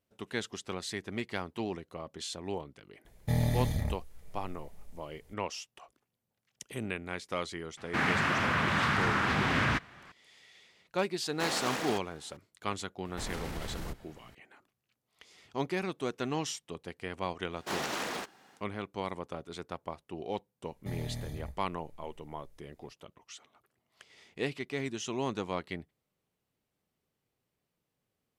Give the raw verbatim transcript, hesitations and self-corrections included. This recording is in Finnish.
keskustella siitä, mikä on tuulikaapissa luontevin. Otto, pano vai nosto. Ennen näistä asioista ei keskustella. Kaikissa näissä on puolensa kansakunnan sielunmaiseman kuvaajina. On kerrottu, että nosto tekee vauhdilla tuulta. On helppo arvata, että se tapahtuu ottomiesten ja pano-automaattien kustannuksella. Ehkä kehitys on luontevaakin,